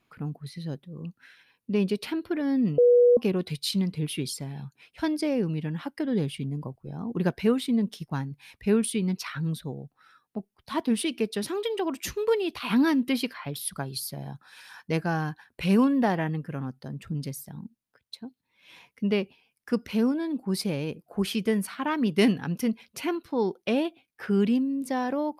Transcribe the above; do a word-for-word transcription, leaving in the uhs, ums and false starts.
그런 곳에서도. 근데 인제 참풀은 개로 대치는 될 수 있어요. 현재의 의미로는 학교도 될 수 있는 거고요. 우리가 배울 수 있는 기관, 배울 수 있는 장소 뭐 다 될 수 있겠죠. 상징적으로 충분히 다양한 뜻이 갈 수가 있어요. 내가 배운다라는 그런 어떤 존재성. 그쵸? 근데 그 배우는 곳에 곳이든 사람이든 아무튼 템플의 그림자로